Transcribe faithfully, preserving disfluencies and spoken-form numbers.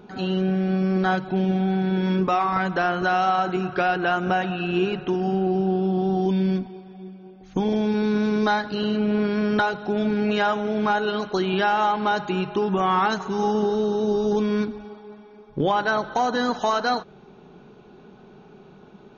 إنكم بعد ذلك لميتون ثم إنكم يوم القيامة تبعثون ولقد خلق